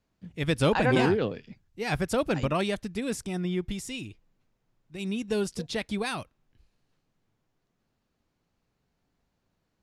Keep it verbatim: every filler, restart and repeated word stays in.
If it's open, I don't yeah. know. Really? Yeah, if it's open, I, but all you have to do is scan the U P C. They need those to check you out.